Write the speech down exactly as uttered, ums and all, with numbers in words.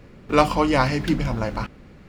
แล้วเขาย้ายให้พี่ไปทำอะไรปะ